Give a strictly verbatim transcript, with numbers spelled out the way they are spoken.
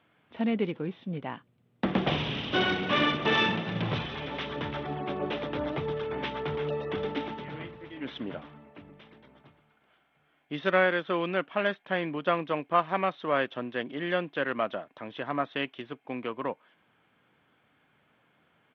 전해드리고 있습니다. 뉴스입니다. 이스라엘에서 오늘 팔레스타인 무장정파 하마스와의 전쟁 일 년째를 맞아 당시 하마스의 기습 공격으로